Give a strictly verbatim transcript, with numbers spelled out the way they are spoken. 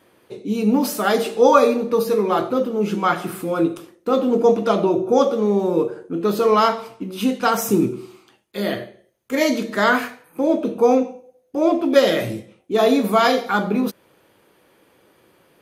E no site, ou aí no teu celular, tanto no smartphone, tanto no computador, quanto no, no teu celular, e digitar assim, é credcar ponto com ponto br. E aí vai abrir o